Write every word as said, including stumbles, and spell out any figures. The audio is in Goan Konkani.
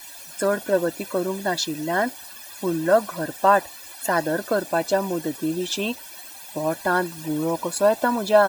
चड प्रगती करूंक नाशिल्ल्यान फुडलो घरपाठ सादर करपाच्या मुदती विशीं पोटांत गुळो कसो येता म्हज्या.